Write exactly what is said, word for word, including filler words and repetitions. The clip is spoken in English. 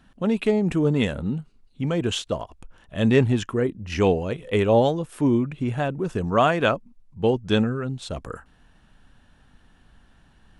When he came to an inn, he made a stop, and in his great joy ate all the food he had with him, right up, both dinner and supper.